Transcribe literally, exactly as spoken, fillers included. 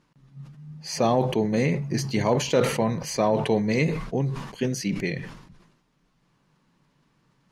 São Tomé ist die Hauptstadt von São Tomé und Príncipe.